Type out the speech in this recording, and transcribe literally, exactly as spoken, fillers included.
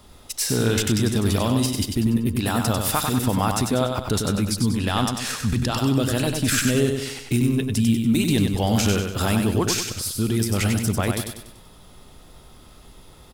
Studiert habe ich auch nicht. Ich bin gelernter Fachinformatiker, habe das allerdings nur gelernt und bin darüber relativ schnell in die Medienbranche reingerutscht. Das würde jetzt wahrscheinlich zu weit